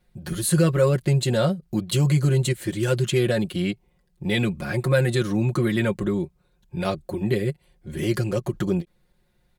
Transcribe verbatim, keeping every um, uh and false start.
దురుసుగా ప్రవర్తించిన ఉద్యోగి గురించి ఫిర్యాదు చేయడానికి నేను బ్యాంక్ మేనేజర్ రూముకు వెళ్ళినప్పుడు నా గుండె వేగంగా కొట్టుకుంది.